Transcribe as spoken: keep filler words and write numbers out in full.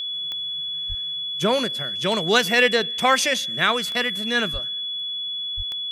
Jonah turns. Jonah was headed to Tarshish. Now he's headed to Nineveh.